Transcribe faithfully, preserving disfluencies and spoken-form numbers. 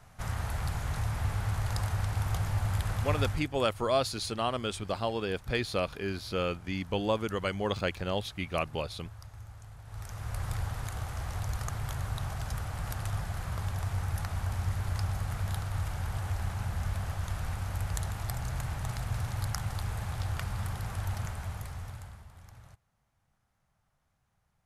One of the people that for us is synonymous with the holiday of Pesach is uh, the beloved Rabbi Mordechai Kanelsky, God bless him.